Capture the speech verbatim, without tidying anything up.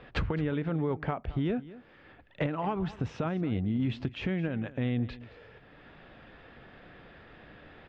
twenty eleven World Cup here, and I was the same, Ian. You used to tune in and